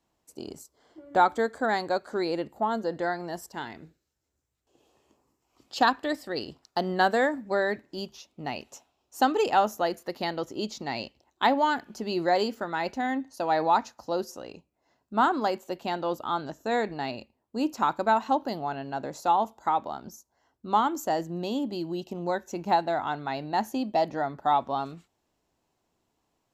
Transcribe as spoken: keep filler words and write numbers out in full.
sixties. Doctor Karenga created Kwanzaa during this time. Chapter three. Another word each night. Somebody else lights the candles each night. I want to be ready for my turn, so I watch closely. Mom lights the candles on the third night. We talk about helping one another solve problems. Mom says maybe we can work together on my messy bedroom problem.